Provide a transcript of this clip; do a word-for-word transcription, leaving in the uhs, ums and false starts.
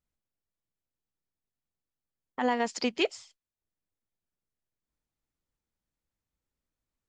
¿A la gastritis?